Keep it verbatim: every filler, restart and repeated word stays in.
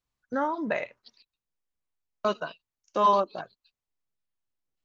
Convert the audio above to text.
No, hombre, total, total.